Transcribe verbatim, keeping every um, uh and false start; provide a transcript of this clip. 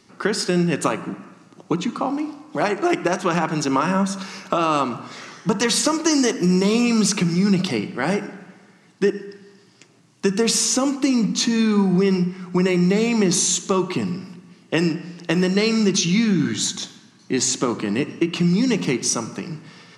Kristen, it's like, what'd you call me? Right? Like, that's what happens in my house. Um, but there's something that names communicate, right? That, that there's something to when, when a name is spoken and, and the name that's used is spoken. It, it communicates something.